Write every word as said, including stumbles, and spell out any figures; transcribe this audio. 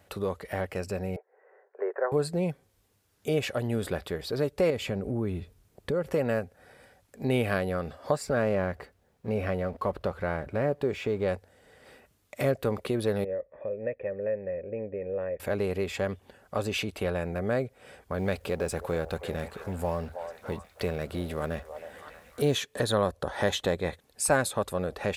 tudok elkezdeni létrehozni, és a newsletters. Ez egy teljesen új történet, néhányan használják, néhányan kaptak rá lehetőséget. El tudom képzelni, hogy ha nekem lenne LinkedIn Live elérésem, az is itt jelenne meg, majd megkérdezek olyat, akinek van, hogy tényleg így van-e. És ez alatt a hashtagek, száz hatvanöt hashtag